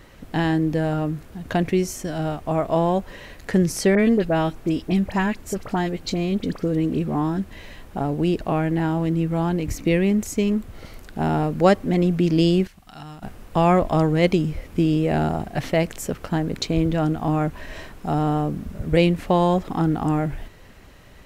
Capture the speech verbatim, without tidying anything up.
and um, countries uh, are all concerned about the impacts of climate change, including Iran. Uh, we are now in Iran experiencing uh, what many believe uh, are already the uh, effects of climate change on our uh, rainfall, on our